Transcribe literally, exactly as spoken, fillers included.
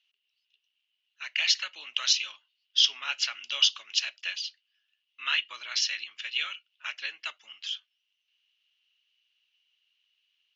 Aquesta puntuació, sumats ambdós conceptes, mai podrà ser inferior a trenta punts.